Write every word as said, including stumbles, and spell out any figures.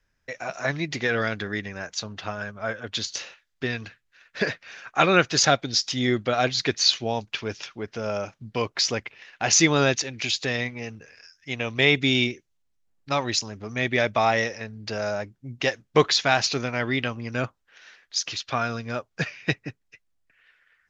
I, I need to get around to reading that sometime. I, I've just been I don't know if this happens to you, but I just get swamped with with uh books. Like I see one that's interesting and you know, maybe not recently, but maybe I buy it and uh get books faster than I read them, you know? Just keeps piling up.